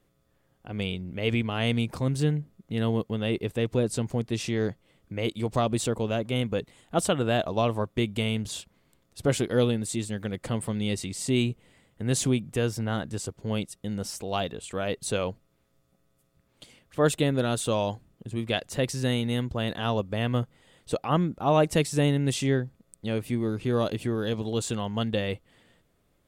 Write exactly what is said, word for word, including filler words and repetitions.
I mean, maybe Miami, Clemson, you know, when they if they play at some point this year, may, you'll probably circle that game. But outside of that, a lot of our big games, especially early in the season, are going to come from the S E C. And this week does not disappoint in the slightest, right? So, first game that I saw is we've got Texas A and M playing Alabama. So I'm I like Texas A and M this year. You know, if you were here, if you were able to listen on Monday,